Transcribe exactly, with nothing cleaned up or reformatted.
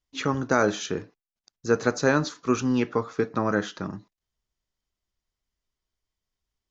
ciąg dalszy, zatracając w próżninie pochwytną resztę.